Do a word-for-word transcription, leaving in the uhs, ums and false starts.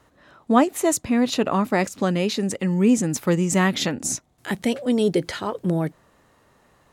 White says parents should offer explanations and reasons for these actions. I think we need to talk more.